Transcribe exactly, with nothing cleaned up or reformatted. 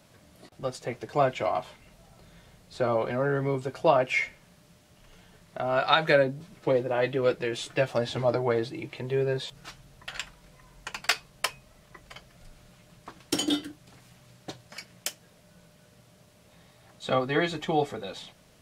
let's take the clutch off. So in order to remove the clutch, uh, I've got a way that I do it. There's definitely some other ways that you can do this. So there is a tool for this.